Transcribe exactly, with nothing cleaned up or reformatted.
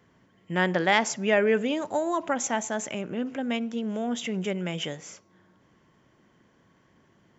Nonetheless, we are reviewing all our processes and implementing more stringent measures.